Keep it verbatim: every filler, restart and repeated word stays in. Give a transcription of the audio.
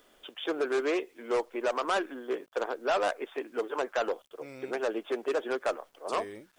succión del bebé, lo que la mamá le traslada es el, lo que se llama el calostro, mm. que no es la leche entera, sino el calostro, ¿no? Sí.